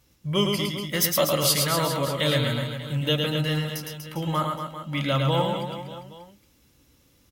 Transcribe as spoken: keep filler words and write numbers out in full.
Buki es patrocinado por Element, Independent, Puma, Billabong